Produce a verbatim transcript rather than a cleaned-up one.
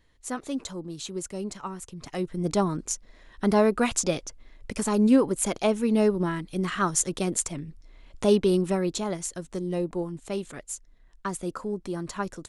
Something told me she was going to ask him to open the dance, and I regretted it, because I knew it would set every nobleman in the house against him, they being very jealous of the low-born favourites, as they called the untitled